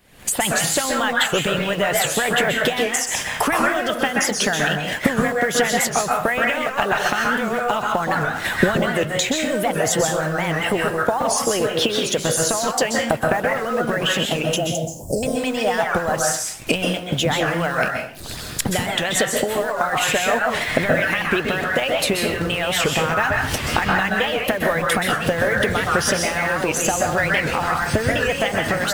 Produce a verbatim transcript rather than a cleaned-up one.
Thanks so much for being with us, Frederick Gentz, criminal defense attorney who represents Alfredo Alejandro Arjona, one of the two Venezuelan men who were falsely accused of assaulting a federal immigration agent in Minneapolis in January. That does it for our show. A very happy birthday to Neil Shibata. On Monday, February twenty-third, Democracy Now! Will be celebrating our thirtieth anniversary.